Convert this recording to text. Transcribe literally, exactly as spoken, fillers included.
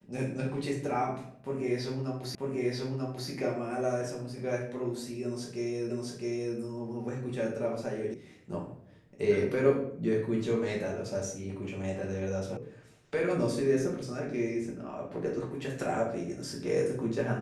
No, no escuches trap porque eso es una música, porque eso es una música mala, esa música es producida, no sé qué, no sé qué, no, no puedes escuchar trap, o sea, yo, no. Eh, pero yo escucho metal, o sea, sí escucho metal de verdad, o sea, pero no soy de esa persona que dice, no, porque tú escuchas trap y no sé qué, tú escuchas